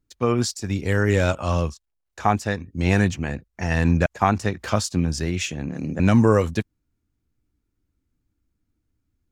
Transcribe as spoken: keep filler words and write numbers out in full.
exposed to the area of content management and content customization and a number of different